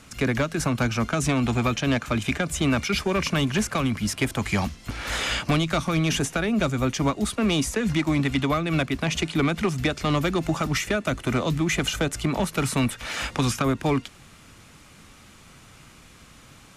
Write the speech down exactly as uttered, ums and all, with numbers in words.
Regaty są także okazją do wywalczenia kwalifikacji na przyszłoroczne Igrzyska Olimpijskie w Tokio. Monika Hojnisz-Starynga wywalczyła ósme miejsce w biegu indywidualnym na piętnaście kilometrów biatlonowego Pucharu Świata, który odbył się w szwedzkim Östersund. Pozostałe Polki